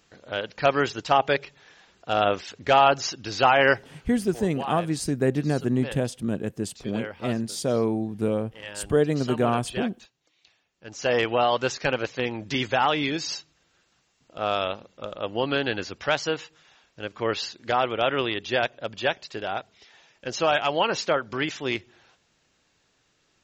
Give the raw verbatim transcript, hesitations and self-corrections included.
Uh, it covers the topic of God's desire. Here's the thing. Obviously, they didn't have the New Testament at this point, and so the and spreading of the gospel... And say, well, this kind of a thing devalues uh, a woman and is oppressive. And, of course, God would utterly object, object to that. And so I, I want to start briefly